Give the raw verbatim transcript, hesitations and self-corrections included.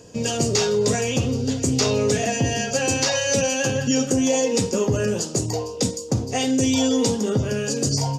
will reign forever. You created the world and the universe.